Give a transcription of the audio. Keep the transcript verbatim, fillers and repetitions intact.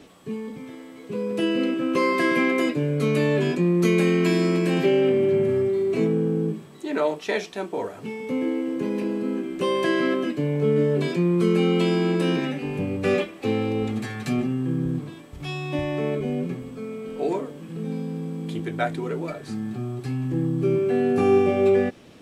You know, change the tempo around. Or keep it back to what it was.